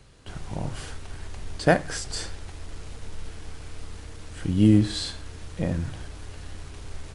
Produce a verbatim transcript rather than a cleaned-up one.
of text for use in